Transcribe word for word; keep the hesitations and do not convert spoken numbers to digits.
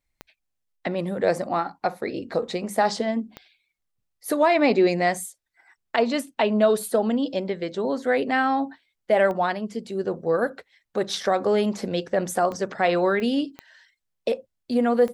I mean, who doesn't want a free coaching session? So why am I doing this? I just, I know so many individuals right now that are wanting to do the work, but struggling to make themselves a priority. It, you know, the,